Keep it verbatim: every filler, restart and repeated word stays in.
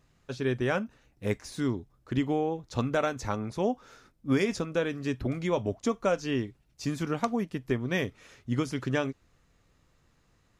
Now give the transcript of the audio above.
사실에 대한 액수 그리고 전달한 장소, 왜 전달했는지 동기와 목적까지 진술을 하고 있기 때문에 이것을 그냥